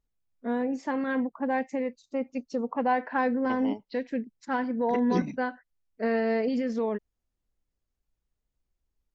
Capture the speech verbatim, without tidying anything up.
Ee, insanlar bu kadar tereddüt ettikçe, bu kadar Evet. kaygılandıkça çocuk sahibi olmakta e, iyice zor.